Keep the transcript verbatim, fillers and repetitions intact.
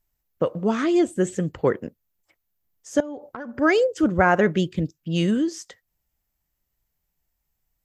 But why is this important? So our brains would rather be confused